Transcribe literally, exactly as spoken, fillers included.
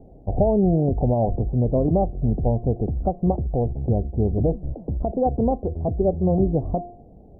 の方に駒を進めております日本製鉄鹿島公式野球部です。はちがつ末、はちがつのにじゅうはち